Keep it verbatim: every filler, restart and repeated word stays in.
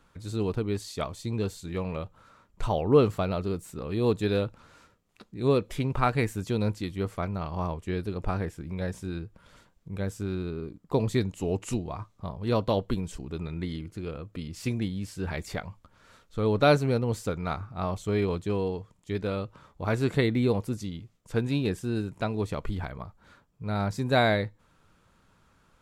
就是我特别小心的使用了讨论烦恼这个词哦，因为我觉得如果听 Podcast 就能解决烦恼的话，我觉得这个 Podcast 应该是应该是贡献卓著啊，哦，药到病除的能力，这个比心理医师还强。所以我当然是没有那么神啦，啊，所以我就觉得我还是可以利用我自己曾经也是当过小屁孩嘛，那现在